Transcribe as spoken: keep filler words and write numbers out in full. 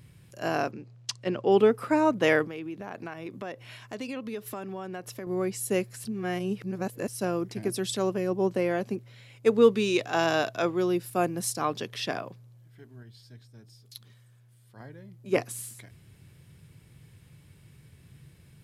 um, an older crowd there maybe that night. But I think it'll be a fun one. That's February sixth, May. So tickets okay. are still available there. I think it will be a, a really fun, nostalgic show. February sixth, that's Friday? Yes. Okay.